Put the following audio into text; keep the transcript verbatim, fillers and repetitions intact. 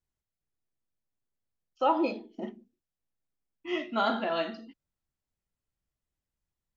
Só ri. Nossa, é ótimo.